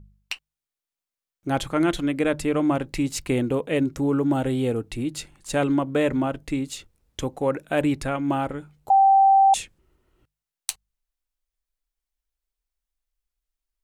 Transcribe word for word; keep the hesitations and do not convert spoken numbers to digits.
Ng'ato ka ng'ato nigi ratiro mar tich kendo en thuolo mar yiero tich, chal maber mar tich, to kod arita mar